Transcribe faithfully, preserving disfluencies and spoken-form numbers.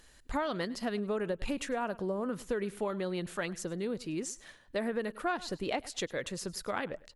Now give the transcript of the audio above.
Parliament having voted a patriotic loan of thirty-four million francs of annuities, there had been a crush at the Exchequer to subscribe it.